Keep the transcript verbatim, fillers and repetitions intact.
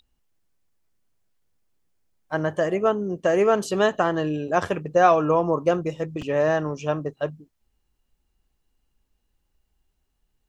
انا تقريبا تقريبا سمعت عن الاخر بتاعه، اللي هو مرجان بيحب جيهان وجيهان بتحب.